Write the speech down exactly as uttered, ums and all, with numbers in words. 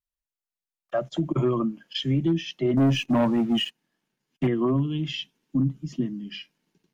Dazu gehören Schwedisch, Dänisch, Norwegisch, Färöisch und Isländisch.